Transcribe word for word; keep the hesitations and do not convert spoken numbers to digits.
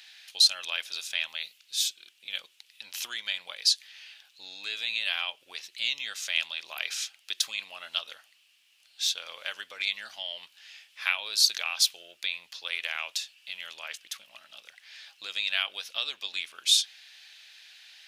full-centered life as a family, you know, in three main ways. Living it out within your family life between one another. So everybody in your home, how is the gospel being played out in your life between one another? Living it out with other believers.